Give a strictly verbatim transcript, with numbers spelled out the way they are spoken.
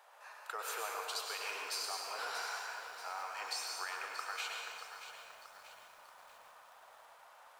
Got a feeling I've just been hitting somewhere, um, hence the random crashing.